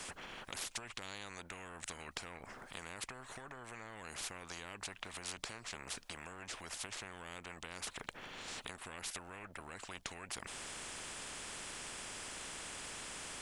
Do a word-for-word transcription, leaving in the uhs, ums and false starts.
keep a strict eye on the door of the hotel, and after a quarter of an hour saw the object of his attentions emerge with fishing rod and basket, and cross the road directly towards him.